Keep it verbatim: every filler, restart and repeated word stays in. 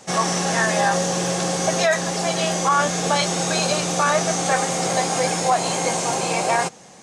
area. If you're continuing on flight three eighty-five and service to Langley, Hawaii, this will be an air